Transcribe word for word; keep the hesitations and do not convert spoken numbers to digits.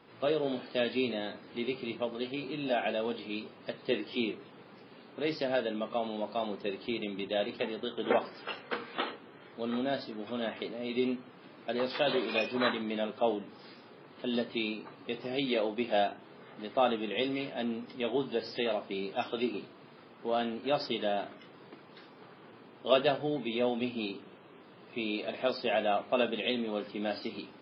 غير محتاجين لذكر فضله إلا على وجه التذكير، وليس هذا المقام مقام تذكير بذلك لضيق الوقت، والمناسب هنا حينئذ الإرشاد إلى جمل من القول التي يتهيأ بها لطالب العلم أن يغذ السير في أخذه، وأن يصل غده بيومه في الحرص على طلب العلم والتماسه.